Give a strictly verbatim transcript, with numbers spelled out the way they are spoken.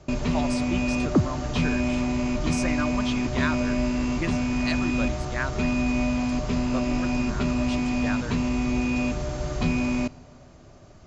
Paul speaks to the Roman church. He's saying, I want you to gather, because everybody's gathering. But more than that, I want you to gather